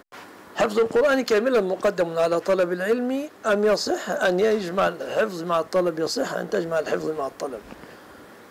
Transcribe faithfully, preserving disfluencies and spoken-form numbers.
حفظ القرآن كاملا مقدم على طلب العلم أم يصح أن يجمع الحفظ مع الطلب؟ يصح أن تجمع الحفظ مع الطلب.